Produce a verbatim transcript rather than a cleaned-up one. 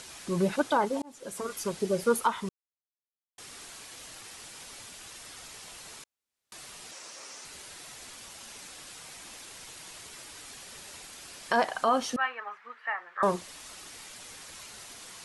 وبيحطوا عليها صلصة كده، صوص أحمر. اه اه شوية مظبوط فعلا. اه